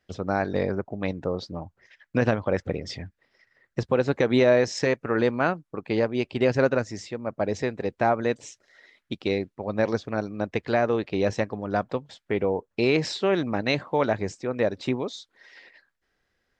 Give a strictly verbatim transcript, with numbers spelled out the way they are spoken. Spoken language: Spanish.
personales, documentos, no, no es la mejor experiencia. Es por eso que había ese problema, porque ya había, quería hacer la transición, me parece, entre tablets y que ponerles una- un teclado y que ya sean como laptops, pero eso, el manejo, la gestión de archivos,